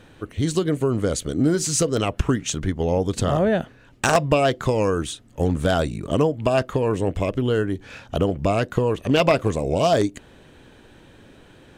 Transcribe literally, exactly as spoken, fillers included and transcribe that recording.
He's looking for investment. And this is something I preach to people all the time. Oh, yeah. I buy cars on value. I don't buy cars on popularity. I don't buy cars. I mean, I buy cars I like.